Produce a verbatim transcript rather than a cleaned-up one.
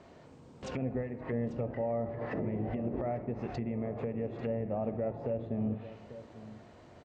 It's been a great experience so far. I mean, getting to practice at T D Ameritrade yesterday, the autograph session,